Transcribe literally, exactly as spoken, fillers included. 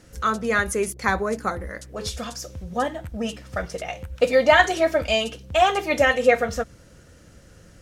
on Beyonce's Cowboy Carter, which drops one week from today. If you're down to hear from Ink, and if you're down to hear from some